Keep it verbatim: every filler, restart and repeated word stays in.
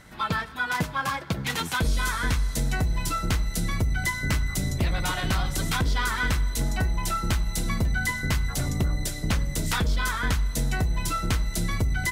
My life, my life, my life in the sunshine. Everybody loves the sunshine.